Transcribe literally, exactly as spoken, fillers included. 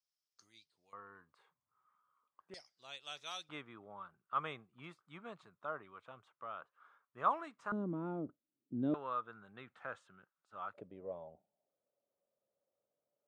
Greek words. Yeah. Like, like I'll give you one. I mean, you you mentioned thirty, which I'm surprised. The only time I know of in the New Testament, so I could be wrong,